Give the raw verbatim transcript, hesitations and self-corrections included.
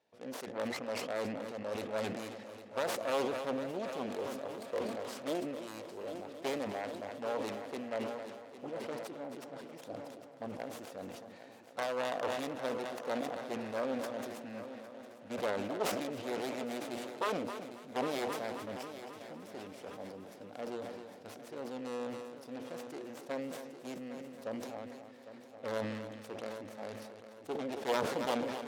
auf Instagram schon mal schreiben unter Nordic Wannabe, was eure Vermutung ist, ob es bei uns nach Schweden geht oder nach Dänemark, nach Norwegen, Finnland oder vielleicht sogar bis nach Island. Man weiß es ja nicht. Aber auf jeden Fall wird es dann ab dem neunundzwanzigsten wieder losgehen hier regelmäßig. Und wenn ihr jetzt sagt, Mensch, ich vermisse den Stefan so ein bisschen. Also das ist ja so eine, so eine feste Instanz jeden Sonntag ähm, zur gleichen Zeit. So ungefähr. Und dann